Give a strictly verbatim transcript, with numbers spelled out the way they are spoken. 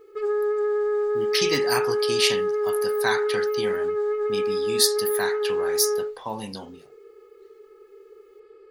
Repeated application of the factor theorem may be used to factorize the polynomial.